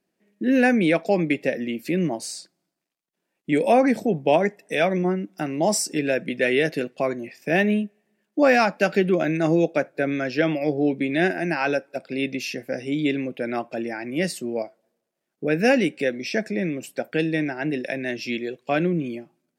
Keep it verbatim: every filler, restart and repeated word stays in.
لم يقم بتأليف النص. يؤرخ بارت إيرمان النص إلى بدايات القرن الثاني، ويعتقد أنه قد تم جمعه بناء على التقليد الشفهي المتناقل عن يسوع، وذلك بشكل مستقل عن الأناجيل القانونية.